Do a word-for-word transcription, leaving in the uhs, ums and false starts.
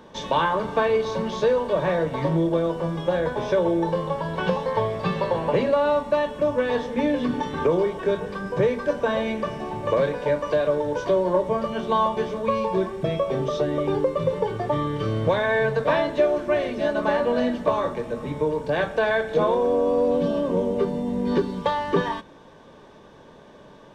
Smiling face and silver hair, you were welcome there for sure. He loved that bluegrass music, though he couldn't pick a thing, but he kept that old store open as long as we would pick and sing. Where the banjos ring and the mandolins bark and the people tap their toes.